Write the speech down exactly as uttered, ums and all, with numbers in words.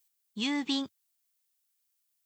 郵便